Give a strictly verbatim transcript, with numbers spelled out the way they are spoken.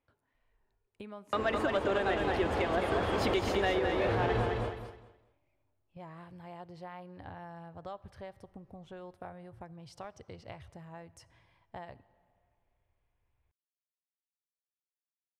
あんまりそば取らないように気をつけます。刺激しないように。Ja, nou ja, er zijn uh, wat dat betreft op een consult waar we heel vaak mee starten, is echt de huid. Uh,